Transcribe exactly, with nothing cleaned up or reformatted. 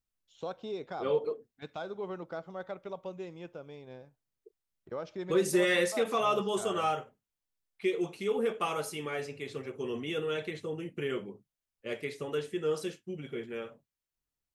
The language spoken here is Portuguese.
Só que, cara, Eu, eu- metade do governo do cara foi marcado pela pandemia também, né? Eu acho que ele meio que Pois deu uma é, isso que eu ia sensação falar do nos caras. Bolsonaro. Que, o que eu reparo assim mais em questão de economia não é a questão do emprego, é a questão das finanças públicas, né?